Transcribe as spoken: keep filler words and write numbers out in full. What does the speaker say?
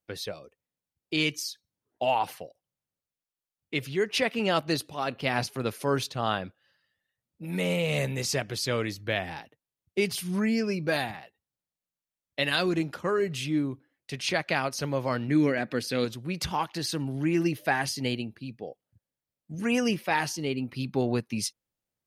episode. It's awful. If you're checking out this podcast for the first time, man, this episode is bad. It's really bad. And I would encourage you to check out some of our newer episodes. We talk to some really fascinating people. Really fascinating people with these